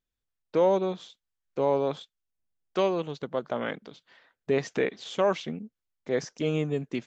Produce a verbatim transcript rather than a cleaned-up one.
Todos, todos, todos los departamentos. Desde sourcing, que es quien identifica